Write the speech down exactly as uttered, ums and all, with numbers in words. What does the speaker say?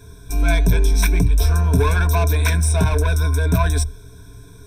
Fact that you speak the truth. Word about the inside, whether than all your